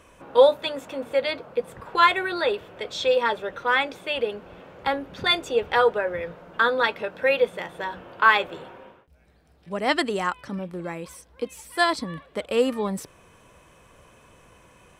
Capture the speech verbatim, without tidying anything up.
All things considered, it's quite a relief that she has reclined seating and plenty of elbow room, unlike her predecessor, Ivy. Whatever the outcome of the race, it's certain that Eve will inspire